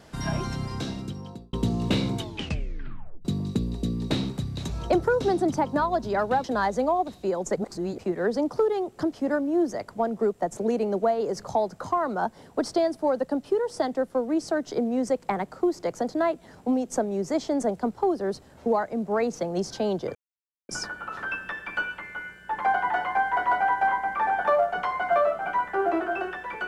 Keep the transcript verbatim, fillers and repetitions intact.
Improvements in technology are revolutionizing all the fields that computers, including computer music. One group that's leading the way is called CARMA, which stands for the Computer Center for Research in Music and Acoustics. And tonight, we'll meet some musicians and composers who are embracing these changes.